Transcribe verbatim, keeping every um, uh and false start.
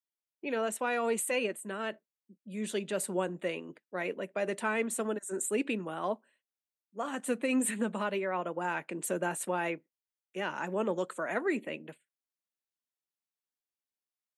You know, that's why I always say it's not usually just one thing, right? Like by the time someone isn't sleeping well, lots of things in the body are out of whack. And so that's why, yeah, I want to look for everything to